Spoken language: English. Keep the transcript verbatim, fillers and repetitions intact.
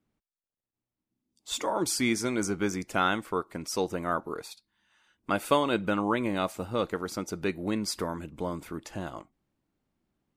Storm season is a busy time for a consulting arborist. My phone had been ringing off the hook ever since a big windstorm had blown through town.